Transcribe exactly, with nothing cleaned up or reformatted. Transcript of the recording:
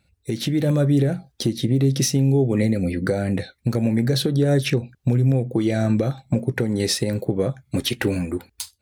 Ekibiramabira kye kibira ekisinga obunene mu Uganda nga mu migaso gyakyo mulimu okuyamba mu kutonnyesa enkuba mu kitundu.